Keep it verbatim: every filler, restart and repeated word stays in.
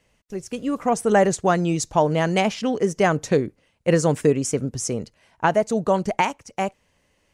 Let's get you across the latest One News poll. Now, National is down two. It is on thirty-seven percent. Uh, that's all gone to ACT. ACT